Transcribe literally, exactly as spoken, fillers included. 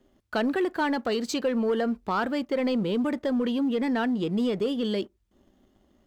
கண்களுக்கான பயிற்சிகள் மூலம் பார்வை திறனை மேம்படுத்த முடியும் என நான் எண்ணியதே இல்லை.